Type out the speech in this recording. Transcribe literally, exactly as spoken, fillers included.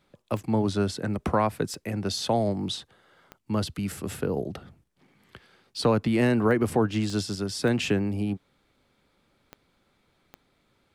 of Moses and the prophets and the Psalms must be fulfilled. So at the end, right before Jesus' ascension, he